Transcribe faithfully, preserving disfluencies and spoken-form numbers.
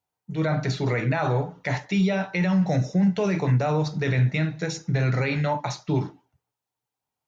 Durante su reinado, Castilla era un conjunto de condados dependientes del reino Astur.